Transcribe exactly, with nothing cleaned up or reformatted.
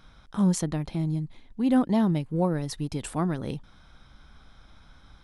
"Oh," said D'Artagnan, "we don't now make war as we did formerly."